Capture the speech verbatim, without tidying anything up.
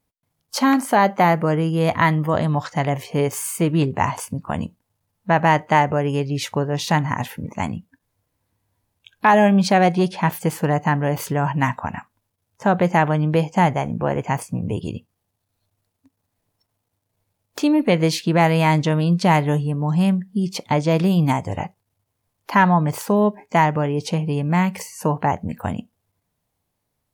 چند ساعت درباره انواع مختلف سبیل بحث می‌کنیم و بعد درباره ریش گذاشتن حرف می‌زنیم. قرار می‌شود یک هفته صورتم را اصلاح نکنم تا بتوانیم بهتر در این باره تصمیم بگیریم. تیم پزشکی برای انجام این جراحی مهم هیچ عجله‌ای ندارد. تمام صبح درباره چهره مکس صحبت می‌کنیم.